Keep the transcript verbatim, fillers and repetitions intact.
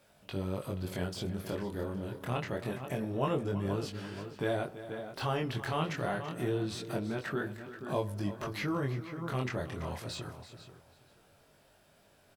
Uh, of defense in the federal government contract. And, and one of them is that time to contract is a metric of the procuring contracting officer.